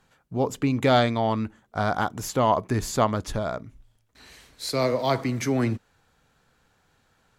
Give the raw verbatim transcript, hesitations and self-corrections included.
what's been going on uh, at the start of this summer term? So I've been joined